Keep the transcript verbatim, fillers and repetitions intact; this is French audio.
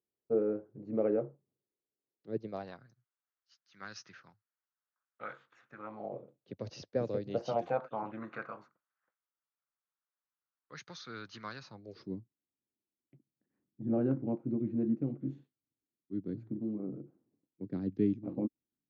Heu, Di Maria. Ouais, Di Maria, ouais. Di Maria, c'était fort. Ouais, c'était vraiment, heu, Qui est parti se c'est perdre ça à qui passait un United. cap en deux mille quatorze. Ouais, je pense, heu, Di Maria, c'est un bon choix. Di Maria pour un peu d'originalité en plus, Oui, bah, oui. parce que bon, heu, Bon, Gareth Bale, bon.